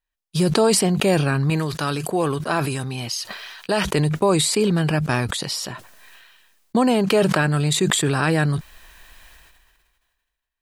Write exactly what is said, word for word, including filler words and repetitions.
Jo toisen kerran minulta oli kuollut aviomies, lähtenyt pois silmänräpäyksessä. Moneen kertaan olin syksyllä ajanut